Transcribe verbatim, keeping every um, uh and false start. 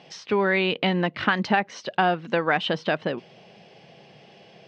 story in the context of the Russia stuff that